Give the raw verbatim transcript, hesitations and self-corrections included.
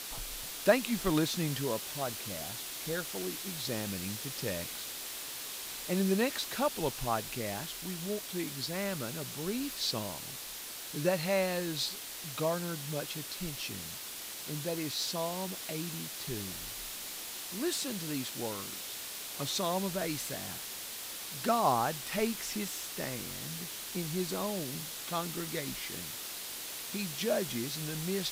Thank you for listening to our podcast, Carefully Examining the Text. And in the next couple of podcasts, we want to examine a brief psalm that has garnered much attention, and that is Psalm eighty-two. Listen to these words, a psalm of Asaph. God takes his stand in his own congregation. He judges in the midst